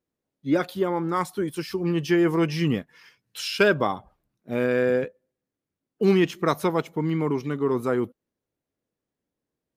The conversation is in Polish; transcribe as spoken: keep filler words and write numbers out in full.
jaki ja mam nastrój i co się u mnie dzieje w rodzinie. Trzeba e, umieć pracować pomimo różnego rodzaju